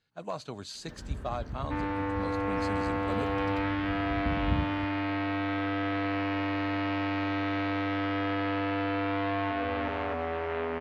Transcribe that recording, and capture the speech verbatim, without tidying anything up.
I've lost over sixty-five pounds at Nutrimost Twin Cities in Plymouth.